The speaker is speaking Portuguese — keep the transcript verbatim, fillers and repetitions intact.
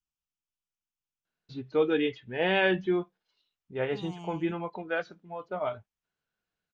de todo o Oriente Médio, e aí a gente combina É. uma conversa para uma outra hora.